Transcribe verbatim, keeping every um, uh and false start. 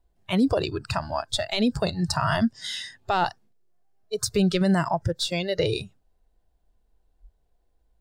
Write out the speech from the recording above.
anybody would come watch at any point in time, but it's been given that opportunity.